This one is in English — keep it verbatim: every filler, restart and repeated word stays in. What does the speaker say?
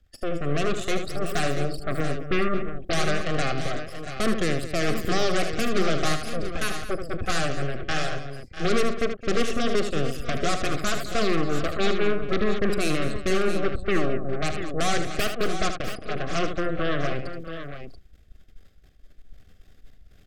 Seen in many shapes and sizes, covering food, water, and objects. Hunters carried small rectangular boxes packed with supplies on their paddles. Women cooked traditional dishes by dropping hot stones into oval wooden containers filled with food and left large wetwood buckets by the household doorway.